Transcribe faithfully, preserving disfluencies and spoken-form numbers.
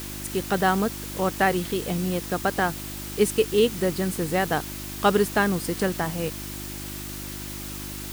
इसकी क़दामत और तारीख़ी अहमियत का पता इसके एक दर्जन से ज़्यादा क़ब्रिस्तानों से चलता है।